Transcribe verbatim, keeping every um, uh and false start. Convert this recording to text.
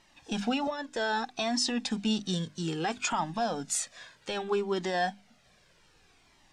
If we want the answer to be in electron volts, then we would uh,